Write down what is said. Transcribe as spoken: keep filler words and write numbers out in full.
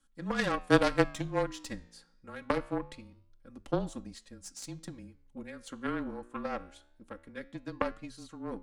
In my outfit, I had two large tins, nine by fourteen, and the poles of these tins, it seemed to me, would answer very well for ladders if I connected them by pieces of rope